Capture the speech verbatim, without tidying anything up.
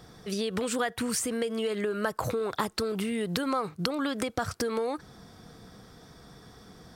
Bonjour à tous. Emmanuel Macron attendu demain dans le département.